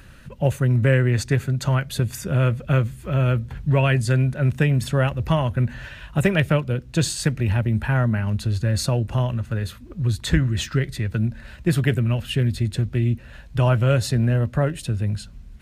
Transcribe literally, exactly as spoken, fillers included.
offering various different types of of, of uh, rides and, and themes throughout the park. And I think they felt that just simply having Paramount as their sole partner for this was too restrictive, and this will give them an opportunity to be diverse in their approach to things.